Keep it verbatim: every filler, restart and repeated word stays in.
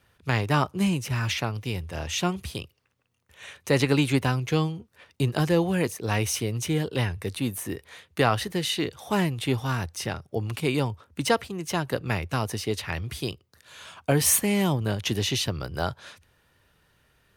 买到那家商店的商品。在这个例句当中 in other words 来衔接两个句子，表示的是换句话讲，我们可以用比较便宜的价格买到这些产品。而 sale 呢，指的是什么呢？